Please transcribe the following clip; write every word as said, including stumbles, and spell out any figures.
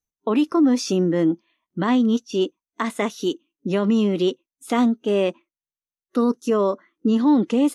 折り込む新聞、毎日、朝日、読売、産経、東京、日本経済